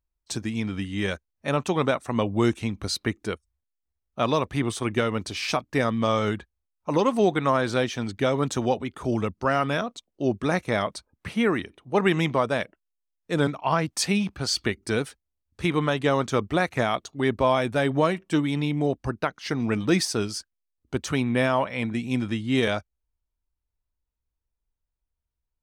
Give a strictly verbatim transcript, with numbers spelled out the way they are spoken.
to the end of the year. And I'm talking about from a working perspective. A lot of people sort of go into shutdown mode. A lot of organizations go into what we call a brownout or blackout period. What do we mean by that? In an I T perspective, people may go into a blackout whereby they won't do any more production releases between now and the end of the year.